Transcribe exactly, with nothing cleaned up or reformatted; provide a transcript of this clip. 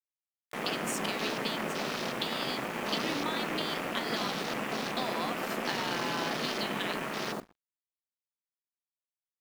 It's scary things, and it reminds me a lot of uh, Little Night